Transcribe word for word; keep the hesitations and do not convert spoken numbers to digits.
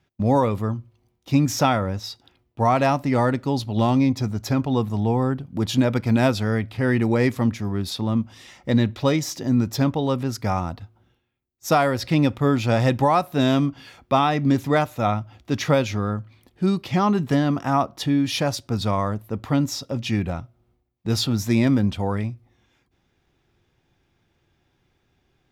Moreover, King Cyrus brought out the articles belonging to the temple of the Lord, which Nebuchadnezzar had carried away from Jerusalem and had placed in the temple of his God. Cyrus, king of Persia, had brought them by Mithredath, the treasurer, who counted them out to Sheshbazzar, the prince of Judah. This was the inventory.